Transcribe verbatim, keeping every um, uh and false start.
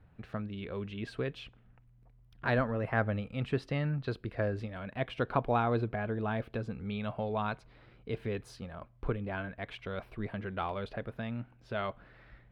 from the O G Switch, I don't really have any interest in, just because, you know, an extra couple hours of battery life doesn't mean a whole lot if it's, you know, putting down an extra three hundred dollars type of thing. So